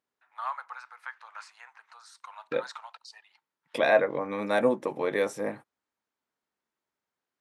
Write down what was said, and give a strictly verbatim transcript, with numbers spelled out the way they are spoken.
No, me parece perfecto. La siguiente, entonces, con otra Cla- vez con otra serie. Claro, con un Naruto podría ser.